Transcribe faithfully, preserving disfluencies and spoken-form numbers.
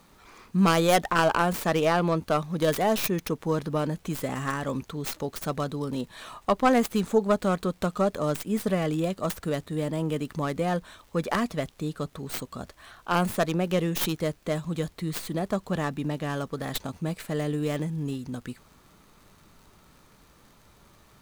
Mayed al-Ansari elmondta, hogy az első csoportban tizenhárom túsz fog szabadulni. A palesztin fogvatartottakat az izraeliek azt követően engedik majd el, hogy átvették a túszokat. Ansari megerősítette, hogy a tűzszünet a korábbi megállapodásnak megfelelően négy napig